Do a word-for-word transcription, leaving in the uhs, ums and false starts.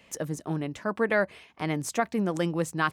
of his own interpreter and instructing the linguist not